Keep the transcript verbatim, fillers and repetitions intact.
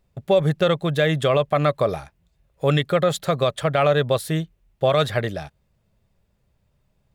କୂପ ଭିତରକୁ ଯାଇ ଜଳପାନ କଲା, ଓ ନିକଟସ୍ଥ ଗଛ ଡାଳରେ ବସି, ପର ଝାଡ଼ିଲା ।